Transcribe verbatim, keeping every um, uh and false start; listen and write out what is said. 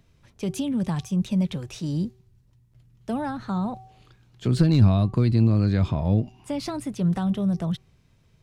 就进入到今天的主题。董事长好。主持人你好，各位听众大家好。在上次节目当中呢，董事